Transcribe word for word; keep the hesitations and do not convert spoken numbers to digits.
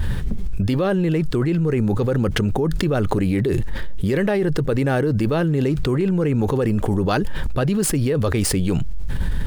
திவால்நிலை தொழில்முறை முகவர் மற்றும் கோட்திவால் குறியீடு இரண்டாயிரத்து பதினாறு திவால்நிலை தொழில்முறை முகவரின் குழுவால் பதிவு செய்ய வகை செய்யும்.